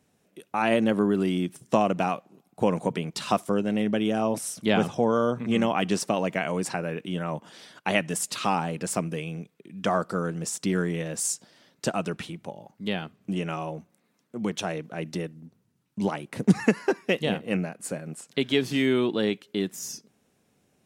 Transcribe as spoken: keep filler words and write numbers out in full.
I had never really thought about quote unquote being tougher than anybody else yeah. with horror. Mm-hmm. You know, I just felt like I always had a, you know, I had this tie to something darker and mysterious to other people. Yeah. You know, which I, I did like yeah. in, in that sense. It gives you like, it's,